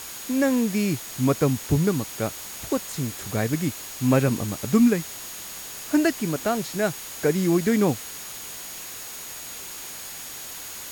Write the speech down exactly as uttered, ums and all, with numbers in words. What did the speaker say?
ꯅꯪꯗꯤ ꯃꯇꯝ ꯄꯨꯝꯅꯃꯛꯇ ꯄꯣꯠꯁꯤꯡ ꯊꯨꯒꯥꯏꯕꯒꯤ ꯃꯔꯝ ꯑꯃ ꯑꯗꯨꯝ ꯂꯩ꯫ ꯍꯟꯗꯛꯀꯤ ꯃꯇꯥꯡꯁꯤꯅ ꯀꯔꯤ ꯑꯣꯏꯗꯣꯏꯅꯣ?